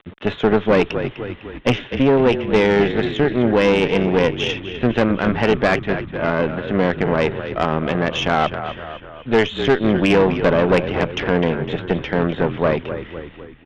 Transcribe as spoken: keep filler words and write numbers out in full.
just sort of like, I feel like there's a certain way in which, since I'm, I'm headed back to uh, This American Life um, and that shop, there's certain wheels that I like to have turning just in terms of like,